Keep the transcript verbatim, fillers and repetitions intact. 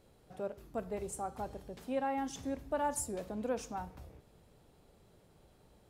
përderisa katër të tjera janë shtyr për arsye të ndryshme.